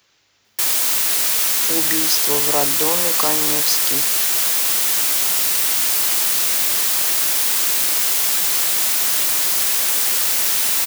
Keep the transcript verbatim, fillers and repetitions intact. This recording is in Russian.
убийство в роддоме каневский.